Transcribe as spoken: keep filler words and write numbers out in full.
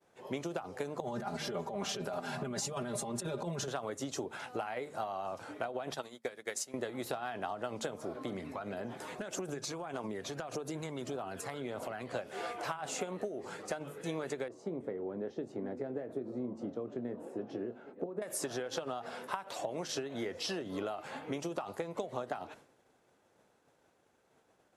民主党跟共和党是有共识的，那么希望能从这个共识上为基础来呃来完成一个这个新的预算案，然后让政府避免关门。那除此之外呢，我们也知道说，今天民主党的参议员弗兰肯他宣布将因为这个性绯闻的事情呢，将在最近几周之内辞职。不过在辞职的时候呢，他同时也质疑了民主党跟共和党